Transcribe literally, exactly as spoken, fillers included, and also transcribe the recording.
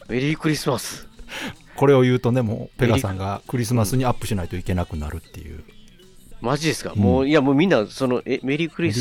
メリークリスマス。これを言うとね、もうペガさんがクリスマスにアップしないといけなくなるっていう。マジですか、うん、もういやもうみんなそのえメリークリス